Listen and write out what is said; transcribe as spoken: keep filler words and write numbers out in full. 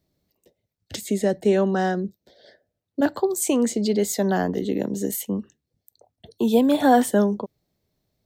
precisa ter uma, uma consciência direcionada, digamos assim. E a minha relação com